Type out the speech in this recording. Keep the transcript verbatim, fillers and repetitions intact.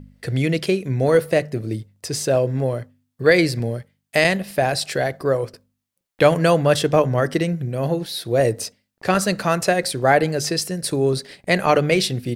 communicate more effectively to sell more, raise more, and fast-track growth. Don't know much about marketing? No sweat. Constant Contact's writing assistant tools and automation features